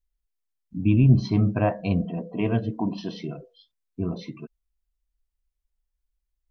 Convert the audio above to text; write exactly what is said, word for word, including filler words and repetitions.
Vivim sempre entre treves i concessions, i la situació